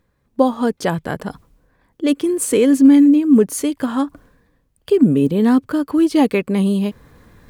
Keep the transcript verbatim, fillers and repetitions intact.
بہت چاہتا تھا لیکن سیلز مین نے مجھ سے کہا کہ میرے ناپ کا کوئی جیکٹ نہیں ہے۔